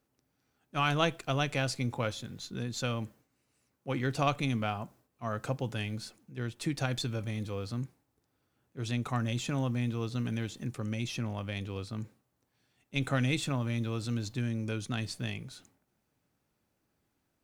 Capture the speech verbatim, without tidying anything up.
No, I like I like asking questions. So what you're talking about are a couple things. There's two types of evangelism. There's incarnational evangelism and there's informational evangelism. Incarnational evangelism is doing those nice things.